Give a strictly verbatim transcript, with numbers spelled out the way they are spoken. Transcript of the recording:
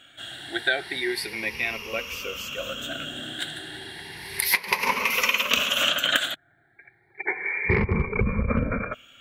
without the use of a mechanical exoskeleton.